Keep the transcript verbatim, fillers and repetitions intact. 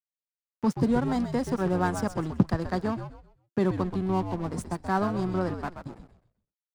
Posteriormente su relevancia política decayó, pero continuó como destacado miembro del partido.